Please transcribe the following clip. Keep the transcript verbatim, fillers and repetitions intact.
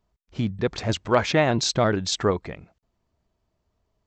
He dipped his brush and started stroking.